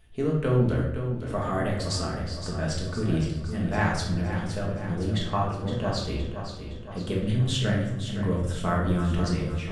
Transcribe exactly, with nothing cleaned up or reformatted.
He looked older, for hard exercise, the best of goodies, and that whenever he felt in the least hot or dusty, had given him strength and growth far beyond his age.